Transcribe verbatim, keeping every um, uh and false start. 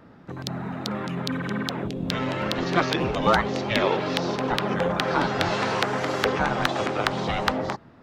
Discussing the black skills.